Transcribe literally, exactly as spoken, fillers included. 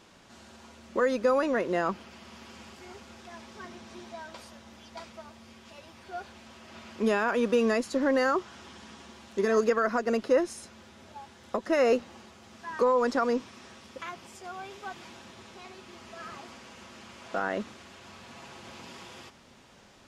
Where are you going right now? Yeah, are you being nice to her now? You're gonna go give her a hug and a kiss? Yeah. Okay. Bye. Go and tell me. Bye. Bye.